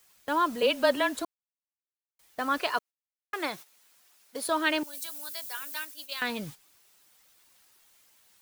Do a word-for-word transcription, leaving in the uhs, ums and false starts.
तव्हां ब्लेड बदलण छो तव्हांखे न ॾिसो हाणे मुंहिंजे मुंहं ते दाण दाण थी विया आहिनि।